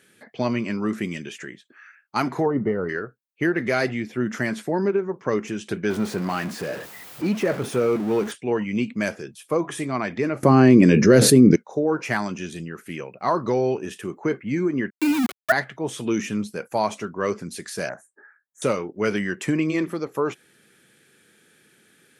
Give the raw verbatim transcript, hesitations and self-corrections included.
plumbing and roofing industries. I'm Corey Barrier, here to guide you through transformative approaches to business and mindset. Each episode will explore unique methods, focusing on identifying and addressing the core challenges in your field. Our goal is to equip you and your team with practical solutions that foster growth and success. So, whether you're tuning in for the first